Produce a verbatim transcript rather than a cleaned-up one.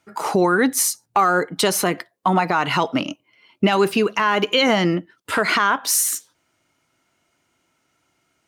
chords are just like, oh my God, help me. Now, if you add in perhaps